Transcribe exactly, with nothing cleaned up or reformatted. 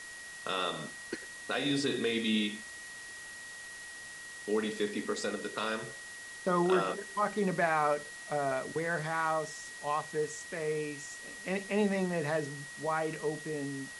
Um, I use it maybe forty, fifty percent of the time. So we're, um, we're talking about uh, warehouse, office space, any, anything that has wide open